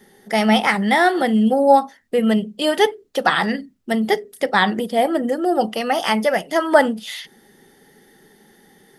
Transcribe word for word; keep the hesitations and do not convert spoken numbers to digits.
Cái máy ảnh á mình mua vì mình yêu thích chụp ảnh, mình thích chụp ảnh vì thế mình cứ mua một cái máy ảnh cho bản thân mình.